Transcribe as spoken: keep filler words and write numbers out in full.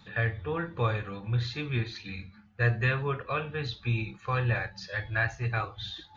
had told Poirot mischievously that there would always be foilats at Nasse House.